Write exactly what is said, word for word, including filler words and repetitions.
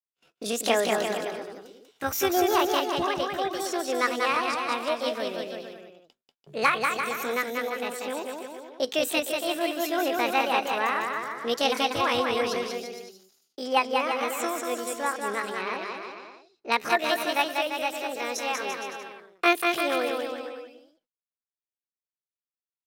jusqu'à aujourd'hui, pour souligner à quel point les conditions du mariage avaient évolué. L'axe de son argumentation est que cette évolution n'est pas aléatoire, mais qu'elle répond à une logique. Il y a bien un sens de l'histoire du mariage, la progressive actualisation d'un germe inscrit en lui